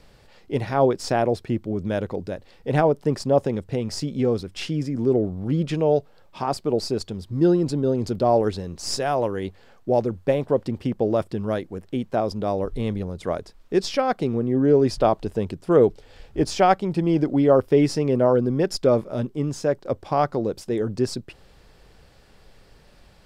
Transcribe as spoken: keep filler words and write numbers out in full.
in how it saddles people with medical debt, in how it thinks nothing of paying C E Os of cheesy little regional hospital systems millions and millions of dollars in salary while they're bankrupting people left and right with eight thousand dollar ambulance rides. It's shocking when you really stop to think it through. It's shocking to me that we are facing and are in the midst of an insect apocalypse. They are disappearing.